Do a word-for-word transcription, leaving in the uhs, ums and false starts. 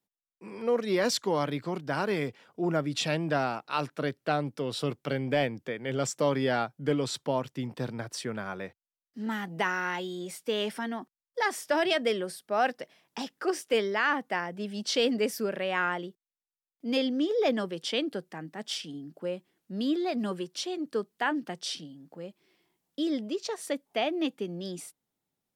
Non riesco a ricordare una vicenda altrettanto sorprendente nella storia dello sport internazionale. Ma dai, Stefano, la storia dello sport è costellata di vicende surreali. Nel millenovecentottantacinque, millenovecentottantacinque, il diciassettenne tennista